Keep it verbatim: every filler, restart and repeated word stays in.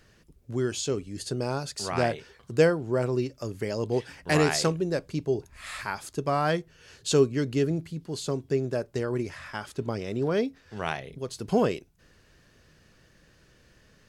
we're so used to masks right. that they're readily available. And right. it's something that people have to buy. So you're giving people something that they already have to buy anyway. Right. What's the point?